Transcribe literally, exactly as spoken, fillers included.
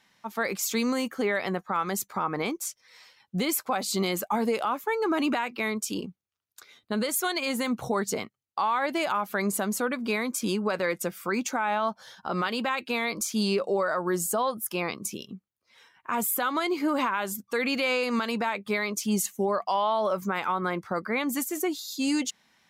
Offer extremely clear and the promise prominent. This question is, are they offering a money-back guarantee? Now, this one is important. Are they offering some sort of guarantee, whether it's a free trial, a money-back guarantee, or a results guarantee? As someone who has thirty-day money-back guarantees for all of my online programs, this is a huge